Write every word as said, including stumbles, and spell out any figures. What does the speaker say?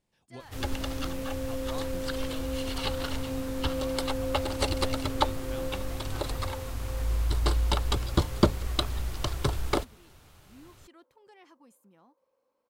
뉴욕시로 통근을 하고 있으며